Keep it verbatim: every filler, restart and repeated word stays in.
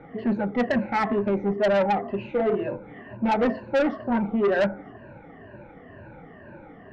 pictures of different happy faces that I want to show you. Now this first one here